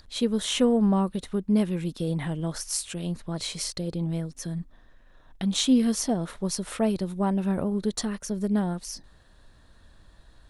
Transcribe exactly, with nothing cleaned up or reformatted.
She was sure Margaret would never regain her lost strength while she stayed in Wilton, and she herself was afraid of one of her old attacks of the nerves.